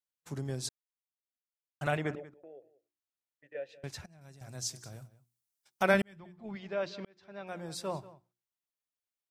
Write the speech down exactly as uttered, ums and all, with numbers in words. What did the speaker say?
부르면서 하나님의 높고 위대하심을 찬양하지 않았을까요? 하나님의 높고 위대하심을 찬양하면서